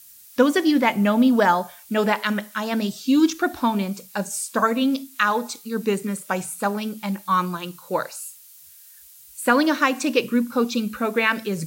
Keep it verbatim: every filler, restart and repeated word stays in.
Those of you that know me well know that I'm, I am a huge proponent of starting out your business by selling an online course. Selling a high-ticket group coaching program is